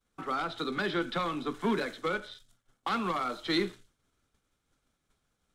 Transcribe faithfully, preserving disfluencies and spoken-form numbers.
In contrast to the measured tones of food experts, UNRWA's chief